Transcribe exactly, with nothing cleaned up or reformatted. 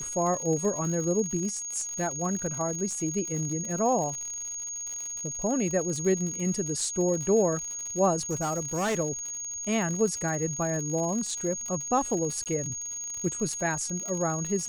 far over on their little beasts that one could hardly see the Indian at all. The pony that was ridden into the store door was without a bridle, and was guided by a long strip of buffalo skin, which was fastened around his